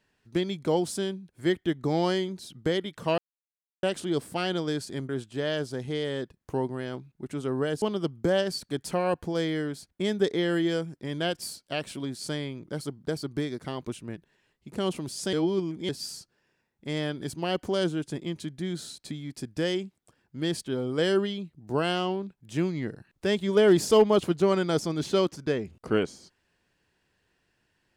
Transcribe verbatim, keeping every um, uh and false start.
Benny Golson, Victor Goins, Betty Carter. Actually a finalist in this Jazz Ahead program, which was a rest. One of the best guitar players in the area, and that's actually saying that's a that's a big accomplishment. He comes from Saint Louis, and it's my pleasure to introduce to you today Mister Larry Brown Junior Thank you, Larry, so much for joining us on the show today. Chris.